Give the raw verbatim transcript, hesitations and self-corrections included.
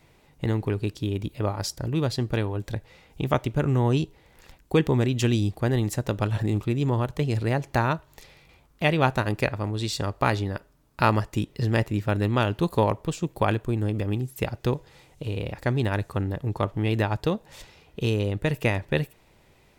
e non quello che chiedi e basta. Lui va sempre oltre. Infatti per noi quel pomeriggio lì, quando hanno iniziato a parlare di nuclei di morte, in realtà è arrivata anche la famosissima pagina Amati, smetti di fare del male al tuo corpo, sul quale poi noi abbiamo iniziato eh, a camminare con Un corpo mi hai dato. E perché? Perché